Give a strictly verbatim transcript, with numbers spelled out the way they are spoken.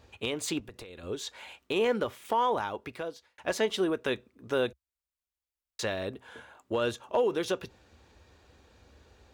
and seed potatoes, and the fallout, because essentially what the the said was, oh, there's a